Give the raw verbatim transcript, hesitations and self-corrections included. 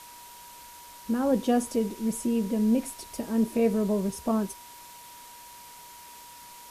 Maladjusted received a mixed to unfavorable response.